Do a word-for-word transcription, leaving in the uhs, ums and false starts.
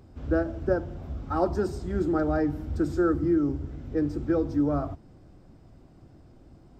that, that I'll just use my life to serve you and to build you up.